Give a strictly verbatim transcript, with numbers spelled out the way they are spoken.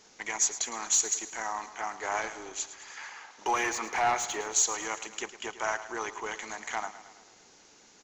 against a two hundred sixty pound pound guy who's blazing past you, so you have to get, get back really quick and then kind of